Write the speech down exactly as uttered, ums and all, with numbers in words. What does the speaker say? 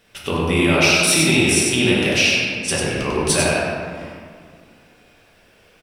Tony-díjas színész, énekes, zeneproducer.